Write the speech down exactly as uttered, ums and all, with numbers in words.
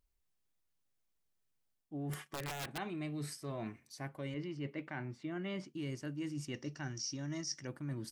Uf, pues la verdad a mí me gustó. Sacó diecisiete canciones y de esas diecisiete canciones creo que me